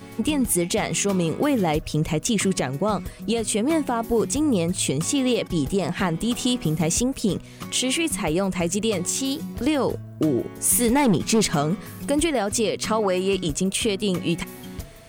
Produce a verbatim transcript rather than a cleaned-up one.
电子展说明未来平台技术展望，也全面发布今年全系列笔电和 D T 平台新品，持续采用台积电七、六、五、四奈米制程。根据了解，超微也已经确定与